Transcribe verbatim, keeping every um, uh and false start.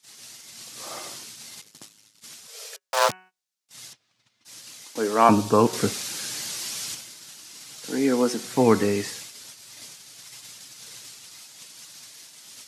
We were on the boat for three or was it four days?